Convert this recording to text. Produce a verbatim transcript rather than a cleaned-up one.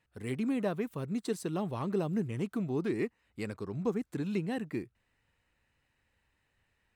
ரெடிமேடாவே furnitures எல்லாம் வாங்கலாம்னு நினைக்கும் போது எனக்கு ரொம்பவே த்ரில்லிங்கா இருக்கு.